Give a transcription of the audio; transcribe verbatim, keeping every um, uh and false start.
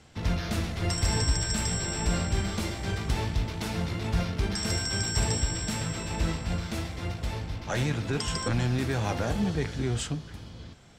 Hayırdır, önemli bir haber mi bekliyorsun?